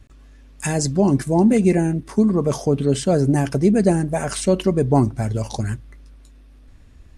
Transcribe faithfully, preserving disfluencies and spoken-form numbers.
از بانک وام بگیرن، پول رو به خودروساز نقدی بدن و اقساط رو به بانک پرداخت کنن.